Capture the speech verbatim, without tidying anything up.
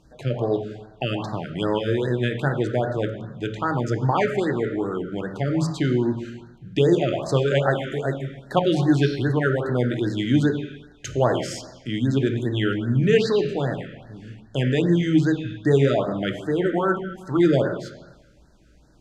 couple on time. You know, and it kind of goes back to like the timelines. Like my favorite word when it comes to day of. So I, I, couples use it. Here's what I recommend: is you use it twice. You use it in, in your initial planning, and then you use it day of. And my favorite word, three letters.